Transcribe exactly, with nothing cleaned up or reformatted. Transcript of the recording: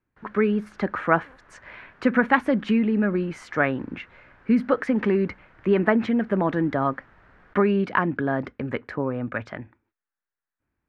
breathes to Crufts, to Professor Julie Marie Strange, whose books include The Invention of the Modern Dog, Breed and Blood in Victorian Britain.